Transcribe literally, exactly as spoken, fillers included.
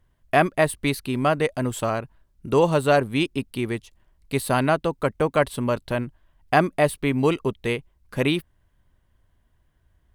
M S P ਸਕੀਮਾਂ ਦੇ ਅਨੁਸਾਰ ਦੋ ਹਜ਼ਾਰ ਵੀਹ ਇੱਕੀ ਵਿੱਚ ਕਿਸਾਨਾਂ ਤੋਂ ਘੱਟੋ ਘੱਟ ਸਮਰਥਨ ਐੱਮ ਐੱਸ ਪੀ ਮੁੱਲ ਉੱਤੇ ਖ਼ਰੀਫ਼